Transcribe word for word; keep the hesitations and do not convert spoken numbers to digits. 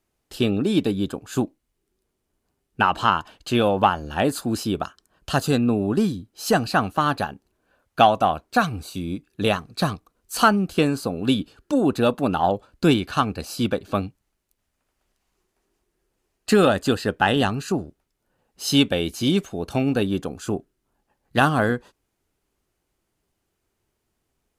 挺立的一种树。哪怕只有碗来粗细吧，它却努力向上发展，高到丈许两丈，参天耸立，不折不挠，对抗着西北风。这就是白杨树，西北极普通的一种树。然而